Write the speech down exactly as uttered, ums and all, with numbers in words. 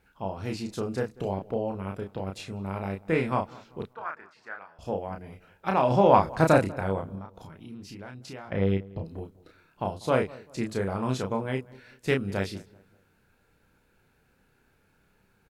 哦，迄时阵这大埔拿伫大枪拿内底吼，有带着一只老虎安尼。啊，老虎啊，较早伫台湾毋捌看，伊毋是咱遮的动物，吼、哦，所以真侪人拢想讲，诶、欸，这毋知是